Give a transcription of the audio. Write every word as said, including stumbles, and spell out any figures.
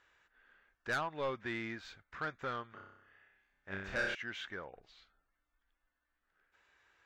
Download these, print them, and test your skills.